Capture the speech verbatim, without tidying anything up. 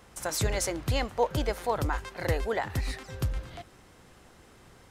estaciones en tiempo y de forma regular.